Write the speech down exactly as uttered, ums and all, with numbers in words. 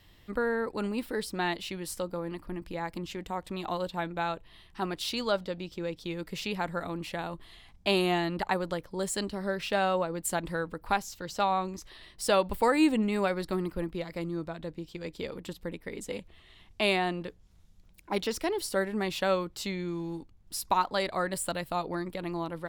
Remember when we first met, she was still going to Quinnipiac, and she would talk to me all the time about how much she loved W Q A Q because she had her own show. And I would like listen to her show. I would send her requests for songs. So before I even knew I was going to Quinnipiac, I knew about W Q A Q, which is pretty crazy. And I just kind of started my show to spotlight artists that I thought weren't getting a lot of